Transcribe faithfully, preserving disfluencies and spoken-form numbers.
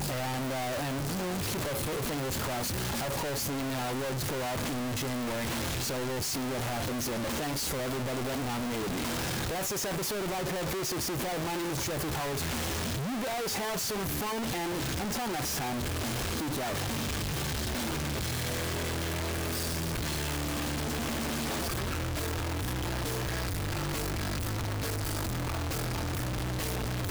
and uh, and we'll keep our fingers crossed. Of course, the uh, awards go out in January, so we'll see what happens then. But thanks for everybody that nominated me. That's this episode of iPad three sixty-five. My name is Jeffrey Powers. You guys have some fun, and until next time, peace out.